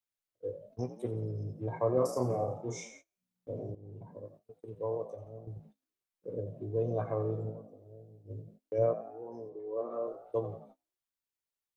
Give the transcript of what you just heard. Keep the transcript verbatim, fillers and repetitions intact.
ممكن اللي حواليه أصلًا ما يعرفوش يعني اللي حواليه ممكن يبقى هو تمام، آآ بيبين اللي حواليه إن هو تمام وبتاع وهو من جوّاه اتدمّر.